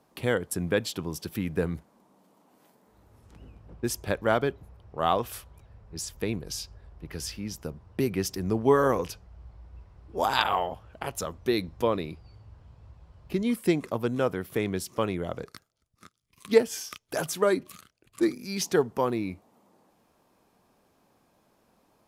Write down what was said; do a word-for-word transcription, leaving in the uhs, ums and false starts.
carrots and vegetables to feed them. This pet rabbit, Ralph, is famous because he's the biggest in the world. Wow, that's a big bunny. Can you think of another famous bunny rabbit? Yes, that's right, the Easter Bunny.